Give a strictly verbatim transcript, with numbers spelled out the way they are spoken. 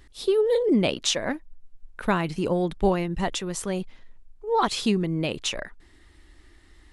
"Human nature?" cried the old boy impetuously. "What human nature?"